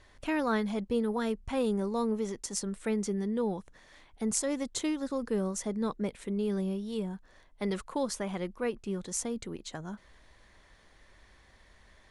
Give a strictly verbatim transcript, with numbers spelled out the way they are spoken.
Caroline had been away paying a long visit to some friends in the north, and so the two little girls had not met for nearly a year, and of course they had a great deal to say to each other.